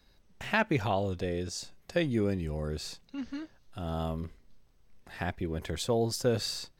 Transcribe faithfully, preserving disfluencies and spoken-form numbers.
happy holidays to you and yours. Mm-hmm. Um, happy winter solstice.